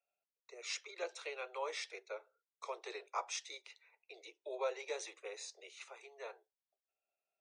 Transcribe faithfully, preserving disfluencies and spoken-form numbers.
Der Spielertrainer Neustädter konnte den Abstieg in die Oberliga Südwest nicht verhindern.